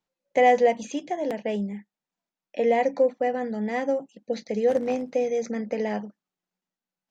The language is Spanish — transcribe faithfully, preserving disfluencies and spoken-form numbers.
Tras la visita de la reina, el arco fue abandonado y posteriormente desmantelado.